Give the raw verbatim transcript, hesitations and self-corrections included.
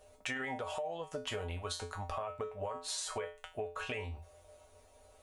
During the whole of the journey was the compartment once swept or clean.